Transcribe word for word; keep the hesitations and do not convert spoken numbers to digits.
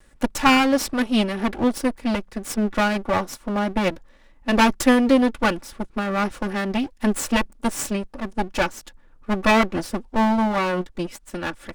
The tireless Mahina had also collected some dry grass for my bed, and I turned in at once with my rifle handy, and slept the sleep of the just, regardless of all the wild beasts in Africa.